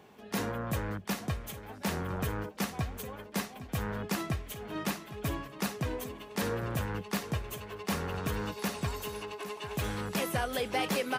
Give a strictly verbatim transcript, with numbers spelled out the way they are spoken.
As I lay back in my